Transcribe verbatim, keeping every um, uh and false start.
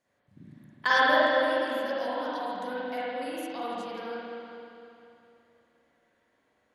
Albert Lee is the owner of the Airways original.